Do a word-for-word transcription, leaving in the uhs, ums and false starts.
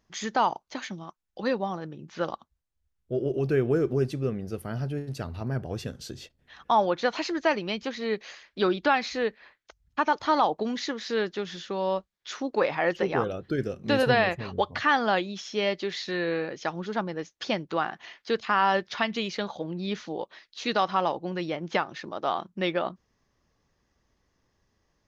知道叫什么，我也忘了名字了。我我我对我也我也记不得名字，反正他就是讲他卖保险的事情。哦，我知道她是不是在里面就是有一段是她的她老公是不是就是说出轨还是怎样？出轨了，对的，没错没对对对，我错没错。看了一些就是小红书上面的片段，就她穿着一身红衣服去到她老公的演讲什么的，那个